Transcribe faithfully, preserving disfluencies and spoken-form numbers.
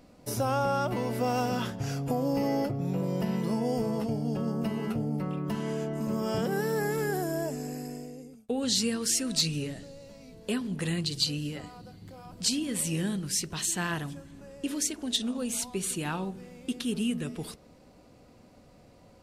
Salvar o mundo. Hoje é o seu dia. É um grande dia. Dias e anos se passaram e você continua especial e querida por todos.